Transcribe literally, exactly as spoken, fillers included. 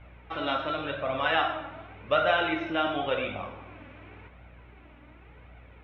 सल्लल्लाहु अलैहि वसल्लम ने फरमाया, बदअल इस्लामु गरीबा,